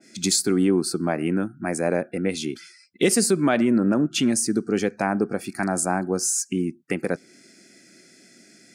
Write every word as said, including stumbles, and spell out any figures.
destruiu o submarino, mas era emergir. Esse submarino não tinha sido projetado para ficar nas águas e temperatura